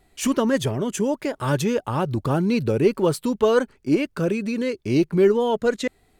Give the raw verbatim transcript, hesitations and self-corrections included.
શું તમે જાણો છો કે આજે આ દુકાનની દરેક વસ્તુ પર એક ખરીદીને એક મેળવો ઓફર છે?